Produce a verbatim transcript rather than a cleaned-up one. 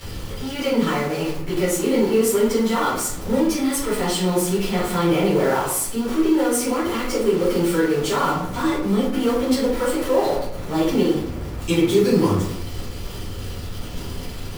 You didn't hire me because you didn't use LinkedIn Jobs. LinkedIn has professionals you can't find anywhere else, including those who aren't actively looking for a new job, but might be open to the perfect role, like me. In a given month,